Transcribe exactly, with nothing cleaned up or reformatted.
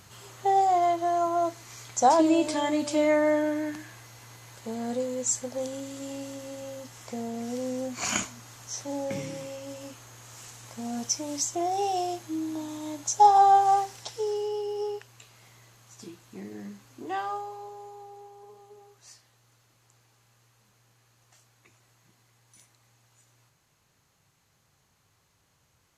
little tiny, tiny tear. Go to sleep, go to sleep, go to sleep, my doggy. Stick your nose.